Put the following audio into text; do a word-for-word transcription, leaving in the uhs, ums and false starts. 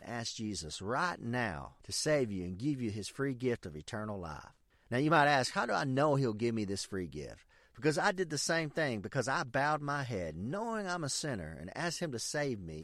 Ask Jesus right now to save you and give you his free gift of eternal life. Now you might ask, how do I know he'll give me this free gift? Because I did the same thing, because I bowed my head, knowing I'm a sinner, and asked him to save me